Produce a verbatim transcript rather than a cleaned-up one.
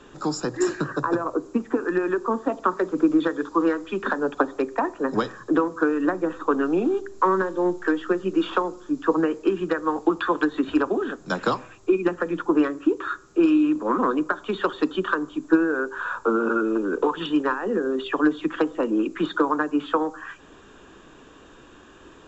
Concept. Alors, puisque le, le concept, en fait, était déjà de trouver un titre à notre spectacle, ouais. donc euh, la gastronomie. On a donc euh, choisi des chants qui tournaient évidemment autour de ce fil rouge. D'accord. Et il a fallu trouver un titre. Et bon, on est parti sur ce titre un petit peu euh, original, euh, sur le sucré salé, puisqu'on a des chants